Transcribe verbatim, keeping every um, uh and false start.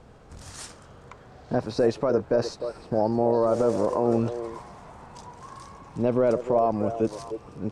I have to say, it's probably the best lawnmower I've ever owned. Never had a problem with it.